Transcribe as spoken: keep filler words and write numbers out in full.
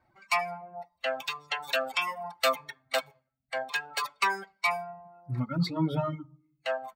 Mal ganz langsam.